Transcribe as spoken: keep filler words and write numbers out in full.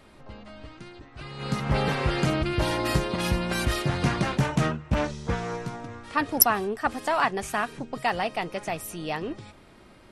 ท่านผู้ฟังข้าพเจ้าอาจนศักดิ์ผู้ประกาศรายการกระจายเสียง